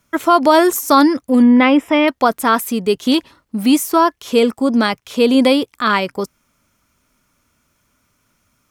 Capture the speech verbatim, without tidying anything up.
Korfball सन् उन्नाइस सय पचासीदेखि विश्व खेलकुदमा खेलिँदै आएको छ।